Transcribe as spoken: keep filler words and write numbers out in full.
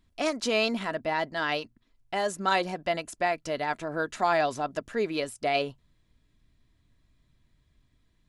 Aunt Jane had a bad night, as might have been expected after her trials of the previous day.